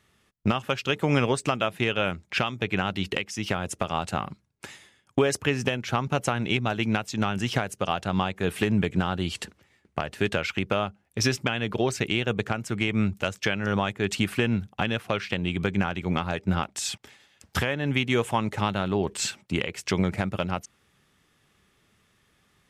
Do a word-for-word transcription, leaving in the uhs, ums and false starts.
Nach Verstrickungen Russland-Affäre, Trump begnadigt Ex-Sicherheitsberater. U S-Präsident Trump hat seinen ehemaligen nationalen Sicherheitsberater Michael Flynn begnadigt. Bei Twitter schrieb er: Es ist mir eine große Ehre, bekannt zu geben, dass General Michael T. Flynn eine vollständige Begnadigung erhalten hat. Tränenvideo von Kader Loth. Die Ex-Dschungelcamperin hat